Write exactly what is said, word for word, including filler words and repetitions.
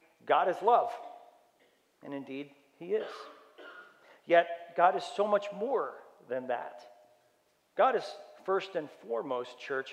God is love. And indeed, he is. Yet, God is so much more than that. God is first and foremost, church,